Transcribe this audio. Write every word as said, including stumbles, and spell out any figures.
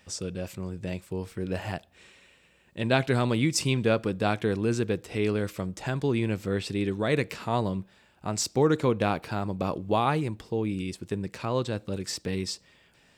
So definitely thankful for that. And Doctor Hummel, you teamed up with Doctor Elizabeth Taylor from Temple University to write a column on Sportico dot com about why employees within the college athletic space